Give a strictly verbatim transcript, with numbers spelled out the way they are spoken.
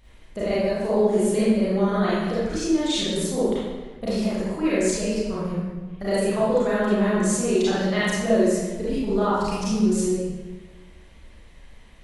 The beggar, for all his limp in one eye, had a pretty notion of the sport, but he had the queerest gait upon him, and as he hobbled round and round the stage under Nat's blows, the people laughed continuously.